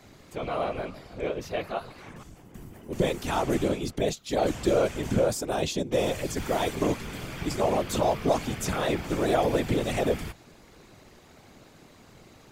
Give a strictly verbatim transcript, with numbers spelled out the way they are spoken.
Tunnelainen yöllisheka. Ben Carberry doing his best Joe Dirt impersonation there. It's a great look. He's not on top. Rocky Tame, the Rio Olympian, ahead of